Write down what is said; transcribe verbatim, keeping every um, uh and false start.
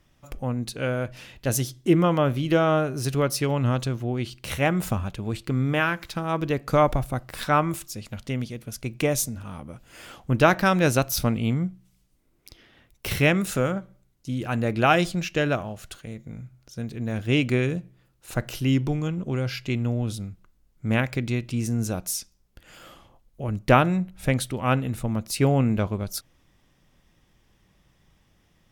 Und äh, dass ich immer mal wieder Situationen hatte, wo ich Krämpfe hatte, wo ich gemerkt habe, der Körper verkrampft sich, nachdem ich etwas gegessen habe. Und da kam der Satz von ihm: Krämpfe, die an der gleichen Stelle auftreten, sind in der Regel Verklebungen oder Stenosen. Merke dir diesen Satz. Und dann fängst du an, Informationen darüber zu